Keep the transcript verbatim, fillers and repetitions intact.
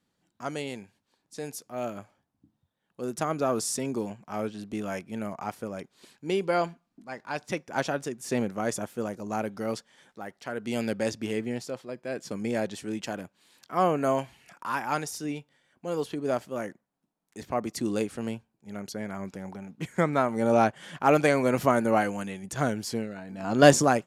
I mean, since uh, well, the times I was single, I would just be like, you know, I feel like me, bro. Like I take, I try to take the same advice. I feel like a lot of girls like try to be on their best behavior and stuff like that. So me, I just really try to. I don't know. I honestly, one of those people that I feel like it's probably too late for me. You know what I'm saying? I don't think I'm gonna. I'm not gonna lie. I don't think I'm gonna find the right one anytime soon right now. Unless like